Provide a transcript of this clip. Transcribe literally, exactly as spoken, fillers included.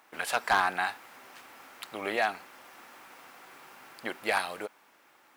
ราชการนะดูหรือยังหยุดยาวด้วย